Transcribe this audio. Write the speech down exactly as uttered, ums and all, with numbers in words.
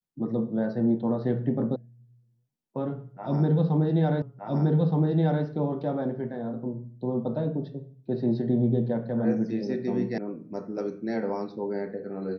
मतलब वैसे भी थोड़ा सेफ्टी पर्पज। पर अब हाँ। मेरे को समझ नहीं आ रहा है, अब मेरे को समझ नहीं आ रहा है इसके और क्या बेनिफिट है यार। तुम तुम्हें पता है कुछ कि सीसीटीवी के क्या क्या अरे बेनिफिट है मतलब सीसीटीवी हम। के मतलब इतने एडवांस हो गए हैं टेक्नोलॉजी